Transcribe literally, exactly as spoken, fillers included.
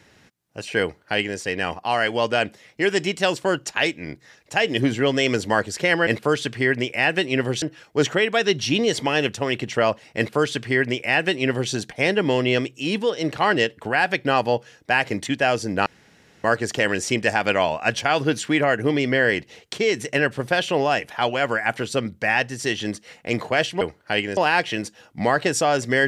That's true. How are you going to say no? All right, well done. Here are the details for Titan. Titan, whose real name is Marcus Cameron, and first appeared in the Advent Universe, was created by the genius mind of Tony Cottrell, and first appeared in the Advent Universe's Pandemonium Evil Incarnate graphic novel back in two thousand nine. Marcus Cameron seemed to have it all. A childhood sweetheart whom he married, kids, and a professional life. However, after some bad decisions and questionable how are you gonna actions, Marcus saw his marriage